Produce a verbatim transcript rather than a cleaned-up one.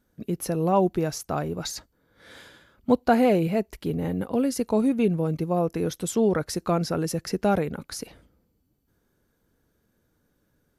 itse laupias taivas. Mutta hei, hetkinen, olisiko hyvinvointivaltiosta suureksi kansalliseksi tarinaksi?